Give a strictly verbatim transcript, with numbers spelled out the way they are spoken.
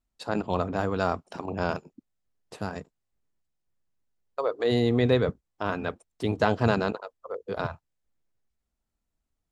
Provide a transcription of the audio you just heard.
ชันของเราได้เวลาทำงานใช่ก็แบบไม่ไม่ได้แบบอ่านแบบจริงจังขนาดนั้นนะครับก็แบบเอออ่าน